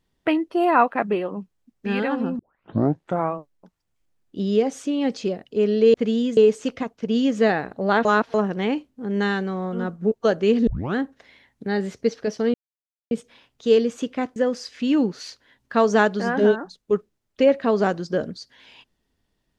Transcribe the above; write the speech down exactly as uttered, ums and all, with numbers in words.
pentear o cabelo. Vira Aham. um tal. E assim, ó, tia, ele triz- ele cicatriza lá, lá, lá, né? Na, no- na bula dele, né, nas especificações, que ele cicatriza os fios causados Aham. danos, por ter causado os danos.